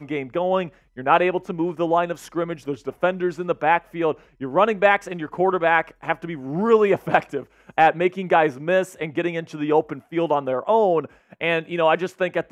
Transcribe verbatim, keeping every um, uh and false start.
game going. You're not able to move the line of scrimmage. There's defenders in the backfield. Your running backs and your quarterback have to be really effective at making guys miss and getting into the open field on their own. And, you know, I just think at